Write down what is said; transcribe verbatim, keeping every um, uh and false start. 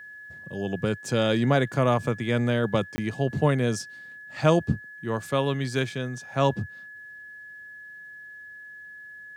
a little bit. Uh, you might have cut off at the end there, but the whole point is help your fellow musicians, help